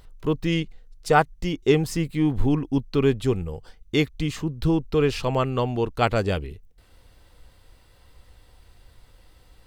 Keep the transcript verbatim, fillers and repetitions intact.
প্রতি চারটি এমসিকিউ ভুল উত্তরের জন্য একটি শুদ্ধ উত্তরের সমান নম্বর কাটা যাবে